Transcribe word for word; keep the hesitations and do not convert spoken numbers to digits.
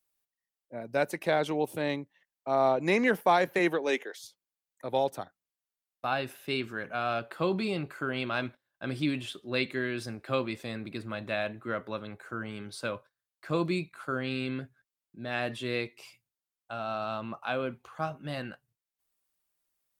Uh, that's a casual thing. Uh, name your five favorite Lakers of all time. Five favorite. Uh, Kobe and Kareem. I'm I'm a huge Lakers and Kobe fan because my dad grew up loving Kareem. So Kobe, Kareem, Magic. Um, I would prop man.